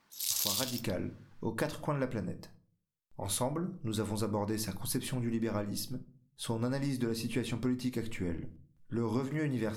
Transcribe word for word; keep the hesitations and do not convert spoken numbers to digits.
parfois radicale, aux quatre coins de la planète. Ensemble, nous avons abordé sa conception du libéralisme, son analyse de la situation politique actuelle, le revenu universel,